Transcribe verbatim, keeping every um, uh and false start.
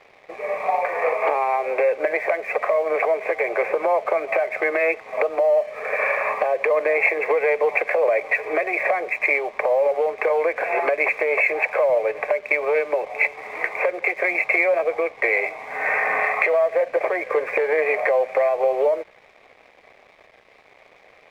And uh, many thanks for calling us once again, because the more contacts we make, the more uh, donations we're able to collect. Many thanks to you, Paul. I won't hold it because there's many stations calling. Thank you very much. seventy-three's to you and have a good day. Q R Z, the frequency, this is Golf Bravo one.